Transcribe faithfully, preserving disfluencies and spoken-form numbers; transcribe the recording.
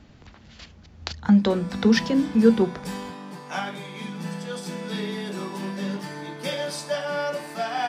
Антон Птушкин, Ютуб.